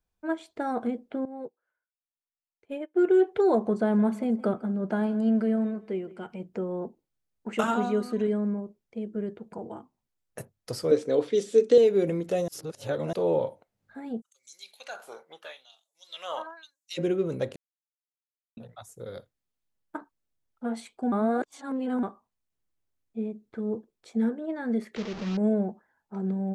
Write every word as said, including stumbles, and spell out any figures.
ました。えっと、テーブル等はございませんか？あの、ダイニング用のというか、えっと、お食事をするあ用のテーブルとかは。あ、えっと、そうですね。オフィステーブルみたいな、そのディアゴナと、はい。ミニこたつみたいなもののテーブル部分だけあります。あ、かしこまりました。えっと、ちなみになんですけれども、あの